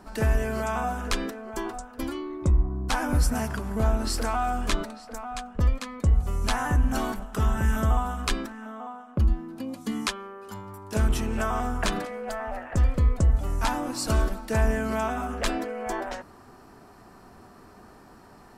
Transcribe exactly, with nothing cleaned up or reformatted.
Dirty road, I was like a roller star. Now I know I'm going home. Don't you know? I was on a dirty road.